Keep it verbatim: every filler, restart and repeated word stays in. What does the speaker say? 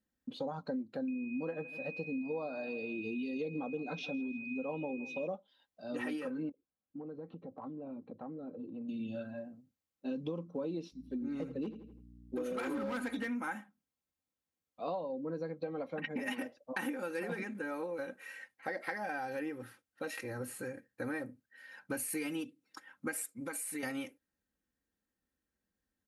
بصراحة كان كان مرعب في حتة إن هو ي ي يجمع بين الأكشن والدراما والإثارة، آآ دي حقيقة. وكمان منى زكي كانت عاملة كانت عاملة يعني آآ دور كويس في الحتة إمم. دي و أنت مش ملاحظ إن و منى زكي دايمًا معاه؟ آه، منى زكي بتعمل أفلام حلوة معاه بصراحة. أيوه غريبة جدًا هو حاجة حاجة غريبة ف فشخ يعني بس تمام. بس يعني بس بس يعني